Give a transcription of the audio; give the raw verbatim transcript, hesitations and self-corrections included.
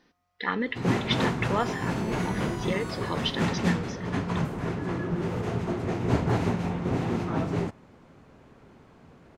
Damit wurde die Stadt Tórshavn offiziell zur Hauptstadt des Landes ernannt.